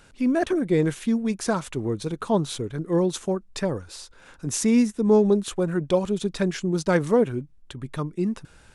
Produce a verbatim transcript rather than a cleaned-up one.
He met her again a few weeks afterwards at a concert in Earlsfort Terrace, and seized the moments when her daughter's attention was diverted to become intimate.